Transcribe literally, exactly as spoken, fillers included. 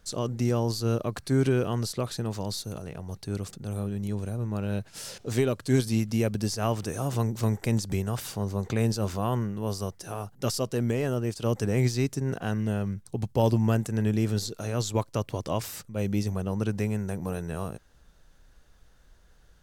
die als uh, acteur uh, aan de slag zijn of als uh, allez, amateur, of daar gaan we het niet over hebben, maar uh, veel acteurs die, die hebben dezelfde, ja, van, van kindsbeen af, van, van kleins af aan was dat, ja, dat zat in mij en dat heeft er altijd in gezeten en um, op bepaalde momenten in je leven uh, ja, zwakt dat wat af, ben je bezig met andere dingen, denk maar in, ja,